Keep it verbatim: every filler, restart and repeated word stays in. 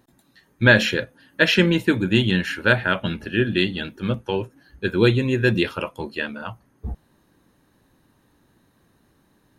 Maca, acimi tugdi n ccbaḥa n tlelli n tmeṭṭut d wayen i d ad ixleq ugama?